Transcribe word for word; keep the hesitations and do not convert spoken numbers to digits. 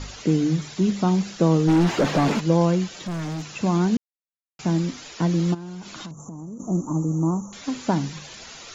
things, we found stories about Loy Chai Chuan, son Alima Hassan and Alima Hassan.